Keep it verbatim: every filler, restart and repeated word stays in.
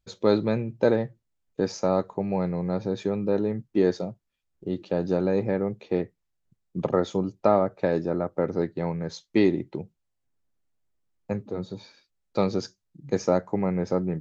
Después me enteré que estaba como en una sesión de limpieza y que allá le dijeron que resultaba que a ella la perseguía un espíritu. Entonces, entonces estaba como en esa limpieza.